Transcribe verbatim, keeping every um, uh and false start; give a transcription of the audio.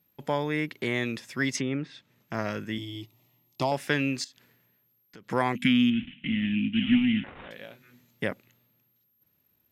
Football League and three teams, uh, the Dolphins, the Broncos, and the Giants. Uh, yeah. Yep.